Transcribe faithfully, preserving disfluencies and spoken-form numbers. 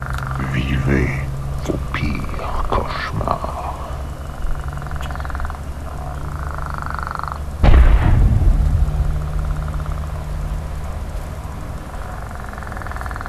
Vivez vos pires cauchemars.